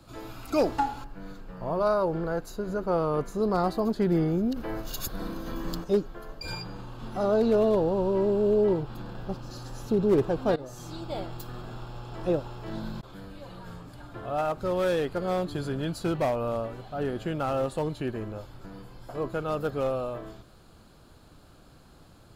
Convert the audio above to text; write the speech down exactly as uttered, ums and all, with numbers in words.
Go！ 好了，我们来吃这个芝麻双麒麟。哎，哎呦，速度也太快了。吸的。哎呦。好啦，各位，刚刚其实已经吃饱了，他也去拿了双麒麟了。我有看到这个